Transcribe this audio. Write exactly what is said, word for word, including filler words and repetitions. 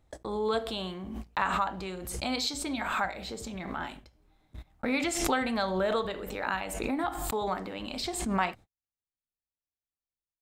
looking at hot dudes, and it's just in your heart, it's just in your mind. Or you're just flirting a little bit with your eyes, but you're not full on doing it. It's just micro.